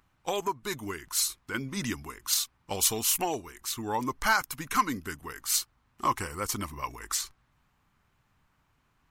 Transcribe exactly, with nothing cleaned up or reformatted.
All the big wigs, then medium wigs. Also small wigs who are on the path to becoming big wigs. Okay, that's enough about wigs.